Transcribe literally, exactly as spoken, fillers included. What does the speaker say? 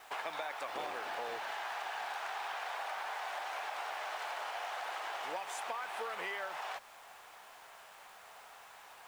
Come back to haunt her, Cole. Rough spot for him here.